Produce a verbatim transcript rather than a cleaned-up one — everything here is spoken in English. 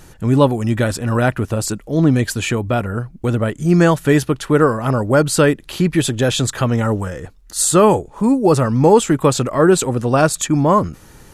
And we love it when you guys interact with us. It only makes the show better, whether by email, Facebook, Twitter, or on our website. Keep your suggestions coming our way. So, who was our most requested artist over the last two months?